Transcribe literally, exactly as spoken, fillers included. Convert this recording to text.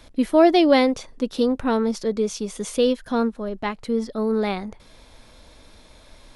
Before they went, the king promised Odysseus a safe convoy back to his own land.